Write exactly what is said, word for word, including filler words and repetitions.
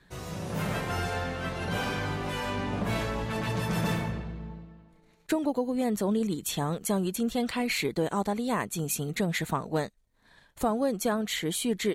中国国务院总理李强将于今天开始对澳大利亚进行正式访问，访问将持续至